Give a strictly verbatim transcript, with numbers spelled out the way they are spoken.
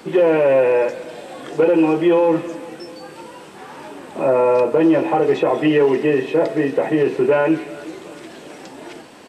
بلد موبيول بني الحركة الشعبية والجيش الشعبي تحرير السودان